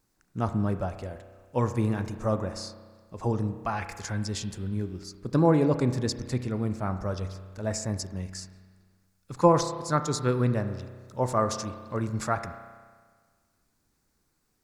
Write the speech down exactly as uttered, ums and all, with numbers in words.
Not in my backyard. Or of being anti-progress, of holding back the transition to renewables. But the more you look into this particular wind farm project, the less sense it makes. Of course, it's not just about wind energy, or forestry, or even fracking.